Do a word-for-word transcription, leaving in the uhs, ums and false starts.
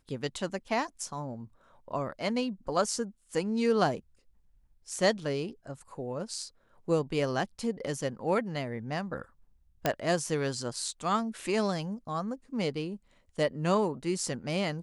Give it to the Cats' Home, or any blessed thing you like. Sedley, of course, will be elected as an ordinary member, but as there is a strong feeling on the committee that no decent man